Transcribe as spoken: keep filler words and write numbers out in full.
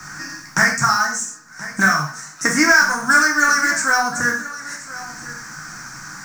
Pay tithes? No. If you have a really, really rich relative